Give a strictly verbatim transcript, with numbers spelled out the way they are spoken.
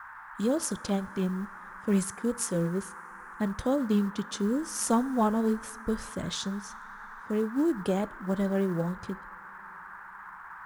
He also thanked him for his good service and told him to choose some one of his possessions, for he would get whatever he wanted.